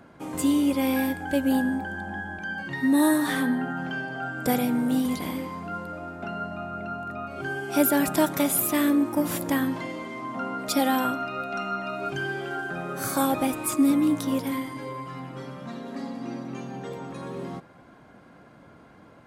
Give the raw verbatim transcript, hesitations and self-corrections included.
دیره، ببین ما هم داره میره. هزار تا قصم گفتم، چرا خوابت نمیگیره؟